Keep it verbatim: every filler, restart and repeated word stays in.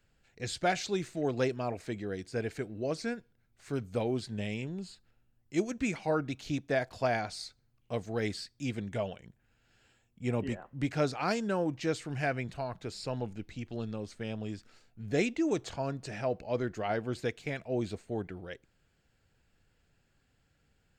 especially for late model figure eights, that if it wasn't for those names, it would be hard to keep that class of race even going. You know, be, yeah. because I know just from having talked to some of the people in those families, they do a ton to help other drivers that can't always afford to race.